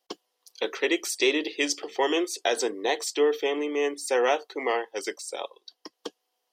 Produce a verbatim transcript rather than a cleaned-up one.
A critic stated his performance as a next-door family man Sarath Kumar has excelled.